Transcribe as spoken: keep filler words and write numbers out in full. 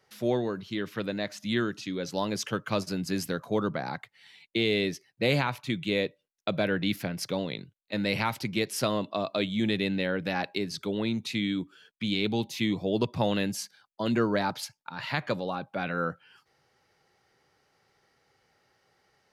forward here for the next year or two, as long as Kirk Cousins is their quarterback, is they have to get a better defense going. And they have to get some uh, a unit in there that is going to be able to hold opponents under wraps a heck of a lot better.